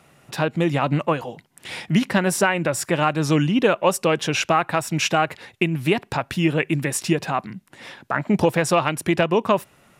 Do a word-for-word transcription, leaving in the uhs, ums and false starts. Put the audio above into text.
anderthalb Milliarden Euro. Wie kann es sein, dass gerade solide ostdeutsche Sparkassen stark in Wertpapiere investiert haben? Bankenprofessor Hans-Peter Burkhoff